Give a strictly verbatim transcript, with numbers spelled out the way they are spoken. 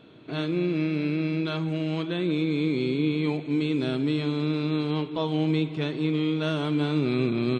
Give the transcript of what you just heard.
أنه لن يؤمن من قومك إلا من